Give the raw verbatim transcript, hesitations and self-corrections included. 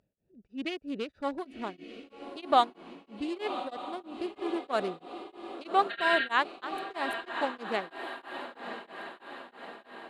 ধীরে ধীরে সহজ হন এবং বীরের যত্ন নিতে শুরু করেন এবং তার রাগ আস্তে আস্তে কমে যায়।